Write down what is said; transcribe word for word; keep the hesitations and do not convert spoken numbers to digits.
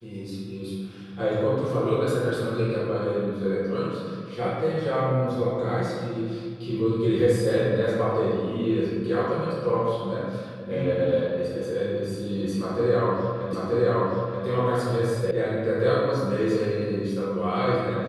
Isso, isso. Aí, como tu falou dessa questão de, de aparelhos eletrônicos, já tem já alguns locais que, que, vo- que ele recebe, né, as baterias, que é altamente tóxico, né? É, esse, esse, esse, esse material. É, tem locais que recebem, tem até algumas leis aí estaduais, né?